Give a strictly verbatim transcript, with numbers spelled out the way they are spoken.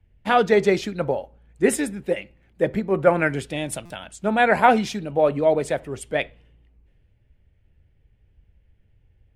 how J J's shooting the ball. This is the thing that people don't understand sometimes. No matter how he's shooting the ball, you always have to respect